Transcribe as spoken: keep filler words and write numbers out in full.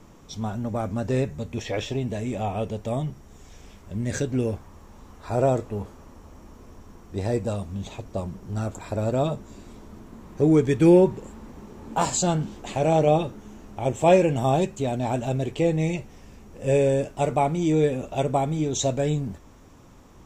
اسمع انه بعد ما داب بده شي عشرين دقيقة عادة، بناخد له حرارته بهيدا، بنحطها بنعرف الحرارة، هو بدوب احسن حرارة على الفايرنهايت يعني على الامريكاني أربعمية أربعمية وسبعين